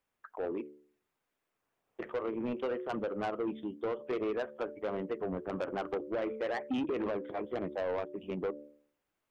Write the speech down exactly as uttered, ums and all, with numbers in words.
COVID. El corregimiento de San Bernardo y sus dos veredas, prácticamente como el San Bernardo Guaycara y el Balsal, se han estado abasteciendo